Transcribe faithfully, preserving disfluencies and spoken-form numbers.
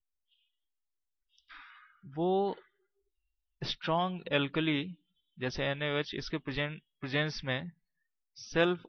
वो strong alkali जैसे N A O H इसके प्रेजेंस में सेल्फ